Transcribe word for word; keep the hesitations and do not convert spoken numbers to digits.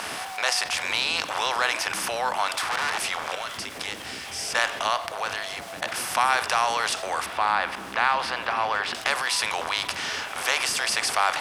Message me, Will Reddington four, on Twitter if you want to get set up, whether you bet five dollars or five thousand dollars every single week. Vegas three sixty-five